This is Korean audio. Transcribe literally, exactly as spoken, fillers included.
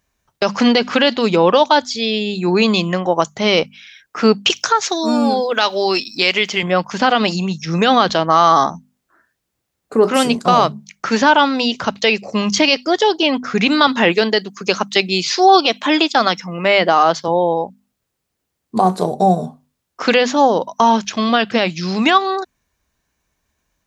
야, 근데 그래도 여러 가지 요인이 있는 것 같아. 그 음, 피카소라고 예를 들면 그 사람은 이미 유명하잖아. 그렇지. 그러니까 어. 그 사람이 갑자기 공책에 끄적인 그림만 발견돼도 그게 갑자기 수억에 팔리잖아, 경매에 나와서. 맞아. 어. 그래서, 아, 정말 그냥 유명한